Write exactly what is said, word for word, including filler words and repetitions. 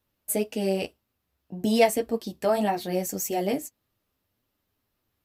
Sé que vi hace poquito en las redes sociales